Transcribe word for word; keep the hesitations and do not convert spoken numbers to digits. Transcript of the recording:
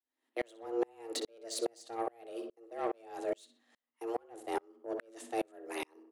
There's one man to be dismissed already, and there'll be others, and one of them will be the favored man.